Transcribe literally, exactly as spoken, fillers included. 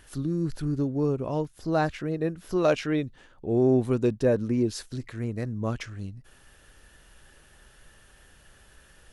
flew through the wood, all flattering and fluttering, over the dead leaves flickering and muttering.